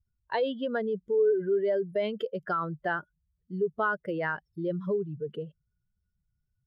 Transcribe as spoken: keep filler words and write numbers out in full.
ꯑꯩꯒꯤ Manipur rural bank ꯑꯦꯀꯥꯎꯟꯠꯇ ꯂꯨꯄꯥ ꯀꯌꯥ ꯂꯦꯝꯍꯧꯔꯤꯕꯒꯦ?